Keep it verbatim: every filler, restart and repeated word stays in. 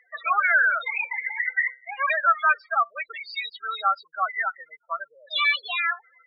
Scooter! You guys are messed up. Wait till you see this really awesome car. You're not going to make fun of it. Yeah, yeah.